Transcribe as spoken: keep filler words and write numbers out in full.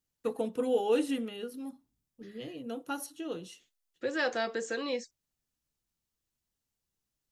Eu compro hoje mesmo. E aí, não passa de hoje. Pois é, eu tava pensando nisso.